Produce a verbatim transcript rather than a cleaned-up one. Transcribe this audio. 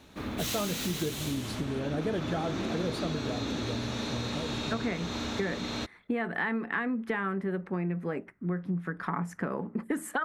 I found a few good leads to do, and I got a job. I got a summer job to do. Okay, good. Yeah, I'm I'm down to the point of like working for Costco this summer.